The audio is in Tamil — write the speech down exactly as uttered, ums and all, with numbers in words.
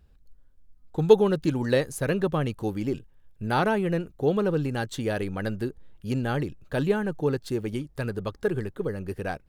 கும்பகோணத்தில் உள்ள சரங்கபாணி கோவிலில் நாராயணன் கோமலவல்லி நாச்சியாரை மணந்து இந்நாளில் கல்யாண கோலச் சேவையை தனது பக்தர்களுக்கு வழங்குகிறார்.